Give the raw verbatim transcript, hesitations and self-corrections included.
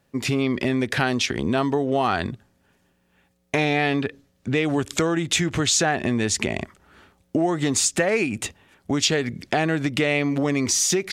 team in the country, number one. And they were thirty-two percent in this game. Oregon State, which had entered the game winning six